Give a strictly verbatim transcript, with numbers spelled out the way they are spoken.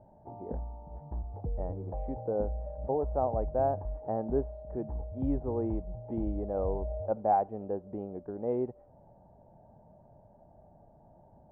here. And you can shoot the bullets out like that, and this could easily be, you know, imagined as being a grenade.